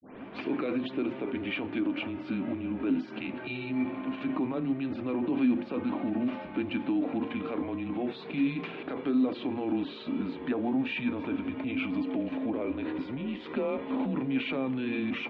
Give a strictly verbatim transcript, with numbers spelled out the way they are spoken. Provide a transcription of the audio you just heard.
z okazji czterysta pięćdziesiątej rocznicy Unii Lubelskiej i w wykonaniu międzynarodowej obsady chórów będzie to chór Filharmonii Lwowskiej, Capella Sonorus z Białorusi, jeden z najwybitniejszych zespołów chóralnych z Mińska, chór mieszany